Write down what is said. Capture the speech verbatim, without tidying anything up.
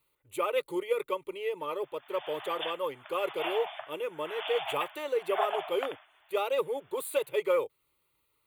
જ્યારે કુરિયર કંપનીએ મારો પત્ર પહોંચાડવાનો ઇનકાર કર્યો અને મને તે જાતે લઈ જવાનું કહ્યું ત્યારે હું ગુસ્સે થઈ ગયો.